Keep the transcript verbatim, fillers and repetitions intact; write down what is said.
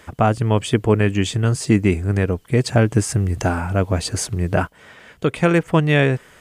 빠짐없이 보내주시는 씨디 은혜롭게 잘 듣습니다 라고 하셨습니다. 또 캘리포니아의